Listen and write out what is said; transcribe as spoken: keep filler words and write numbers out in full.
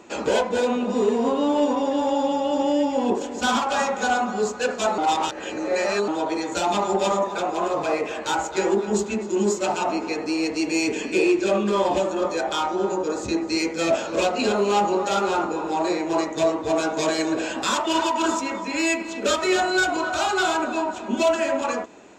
ও বন্ধু সাহাবায়ে কেরাম বুঝতে পারলেন নবীর জামা মুবারকটা মনে হয় আজকে উপস্থিত কোন সাহাবীকে দিয়ে দিবে। এই জন্য হযরতে আবু বকর সিদ্দিক রাদিয়াল্লাহু তাআলা মনে মনে কল্পনা করেন, আবু বকর সিদ্দিক রাদিয়াল্লাহু তাআলা মনে মনে